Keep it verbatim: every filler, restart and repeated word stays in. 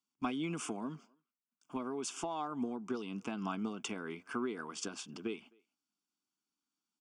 My uniform, however, was far more brilliant than my military career was destined to be.